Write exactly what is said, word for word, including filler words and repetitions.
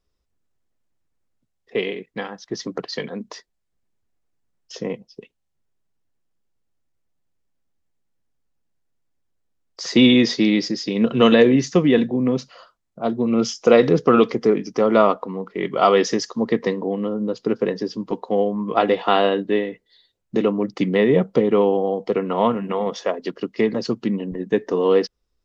Sí, nada, es que es impresionante. Sí, sí. Sí, sí, sí, sí. No, no la he visto, vi algunos, algunos trailers, pero lo que te, yo te hablaba, como que a veces como que tengo uno- unas preferencias un poco alejadas de, de lo multimedia, pero, pero no, no, no. O sea, yo creo que las opiniones de todo eso